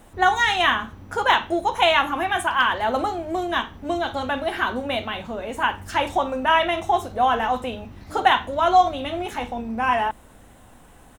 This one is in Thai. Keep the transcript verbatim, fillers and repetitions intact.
แล้วไงอ่ะคือแบบกูก็พยายามทำให้มันสะอาดแล้วแล้วมึงมึงอ่ะมึงอ่ะเกินไปมึงหารูมเมทใหม่เหยไอ้สัตว์ใครทนมึงได้แม่งโคตรสุดยอดแล้วเอาจริงคือแบบกูว่าโลกนี้แม่งไม่มีใครทนมึงได้แล้ว